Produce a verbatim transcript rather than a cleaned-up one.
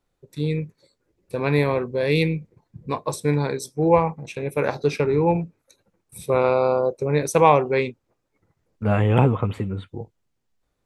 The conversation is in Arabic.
تمانية وأربعين نقص منها أسبوع عشان هي فرق حداشر يوم، ف تمانية سبعة وأربعين. لا، هي واحد وخمسين أسبوع.